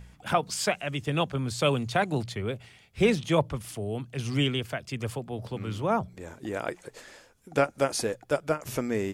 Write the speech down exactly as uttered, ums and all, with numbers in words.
helped set everything up and was so integral to it, his drop of form has really affected the football club mm. as well. Yeah, yeah, I, that that's it. That that for me